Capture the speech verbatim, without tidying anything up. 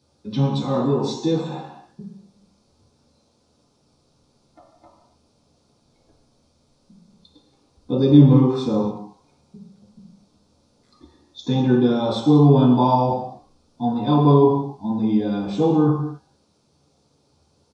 The joints are a little stiff. But they do move, so standard uh, swivel and ball on the elbow, on the uh, shoulder,